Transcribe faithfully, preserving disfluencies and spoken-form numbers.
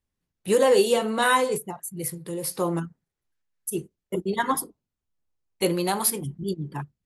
Yo la veía mal, estaba- se le soltó el estómago. Sí, terminamos, terminamos en la clínica.